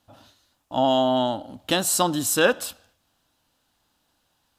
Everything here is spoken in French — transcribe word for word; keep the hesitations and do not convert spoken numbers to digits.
En quinze cent dix-sept,